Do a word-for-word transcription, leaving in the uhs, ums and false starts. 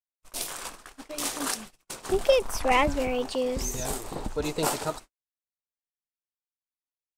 What are you thinking? I think it's raspberry juice. Yeah. What do you think the cup's